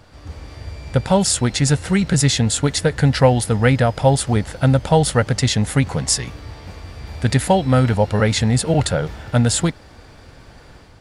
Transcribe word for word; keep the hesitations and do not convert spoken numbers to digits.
The pulse switch is a three-position switch that controls the radar pulse width and the pulse repetition frequency. The default mode of operation is auto, and the switch